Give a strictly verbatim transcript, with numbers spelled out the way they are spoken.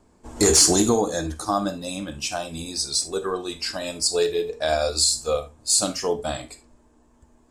Its legal and common name in Chinese is literally translated as the "central bank".